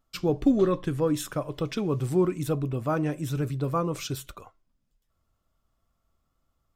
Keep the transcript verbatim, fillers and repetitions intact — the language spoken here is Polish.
Szło pół roty wojska, otoczyło dwór i zabudowania i zrewidowano wszystko.